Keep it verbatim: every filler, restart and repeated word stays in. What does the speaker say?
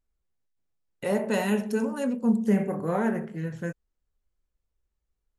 É perto, eu não lembro quanto tempo agora que faz.